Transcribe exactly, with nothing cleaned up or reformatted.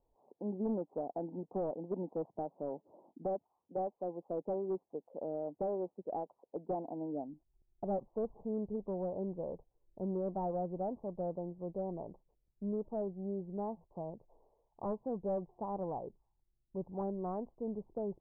in Vinnytsia and Dnipro, in Vinnytsia special. That's, that's I would say, terroristic, uh, terroristic acts again and again. About fifteen people were injured, and nearby residential buildings were damaged. Dnipro's Yuzhmash plant also builds satellites, with one launched into space